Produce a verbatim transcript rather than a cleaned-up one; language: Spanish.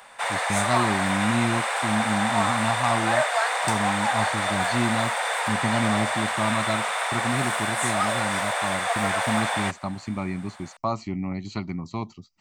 Usted hágale un nido, un, un- un- una jaula con a sus gallinas, no tenga animales que los puedan matar, pero ¿cómo se le ocurre que vamos a venir a acabar con nosotros somos los que les estamos invadiendo su espacio, no ellos el de nosotros?